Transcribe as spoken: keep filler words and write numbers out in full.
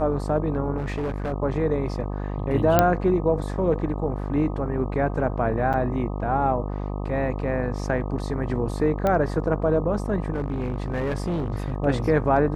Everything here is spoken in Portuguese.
sabe? Não, não chega a ficar com a gerência. E aí dá aquele, igual você falou, aquele conflito, o amigo quer atrapalhar ali e tal, quer, quer sair por cima de você. E, cara, isso atrapalha bastante no ambiente, né? E assim, eu acho que é válido